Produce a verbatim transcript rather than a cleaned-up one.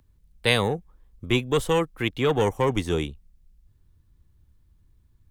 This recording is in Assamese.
তেওঁ বিগ বছৰ তৃতীয় বৰ্ষৰ বিজয়ী।